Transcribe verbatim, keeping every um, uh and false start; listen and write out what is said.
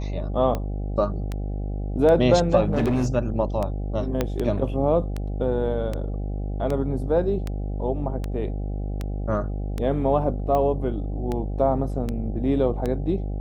يعني. اه فاهم. زائد بقى ماشي. ان طيب ده احنا بالنسبة للمطاعم. ها ماشي كمل. الكافيهات. آه انا بالنسبه لي هم حاجتين، ها يا اما واحد بتاع وافل وبتاع مثلا بليله والحاجات دي،